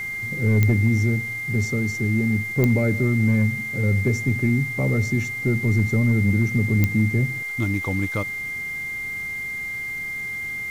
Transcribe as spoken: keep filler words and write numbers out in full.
devizë, besoj se jemi përmbajtur me besnikëri, pavarësisht të pozicioneve të ndryshme politike. Në një komunikat